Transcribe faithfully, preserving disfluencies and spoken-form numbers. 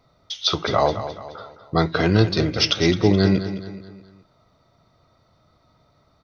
zu glauben, man könne den Bestrebungen